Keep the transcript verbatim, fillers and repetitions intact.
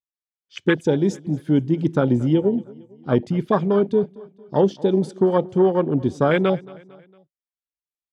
Spezialisten für Digitalisierung, I T-Fachleute, Ausstellungskuratoren und Designer,